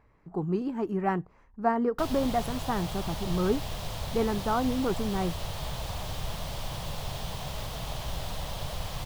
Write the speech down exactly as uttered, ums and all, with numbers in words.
của Mỹ hay Iran và liệu các bên đã sẵn sàng cho thỏa thuận mới. Để làm rõ những nội dung này,